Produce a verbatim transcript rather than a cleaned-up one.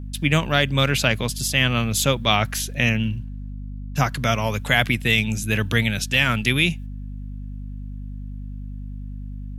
We don't ride motorcycles to stand on a soapbox and talk about all the crappy things that are bringing us down, do we?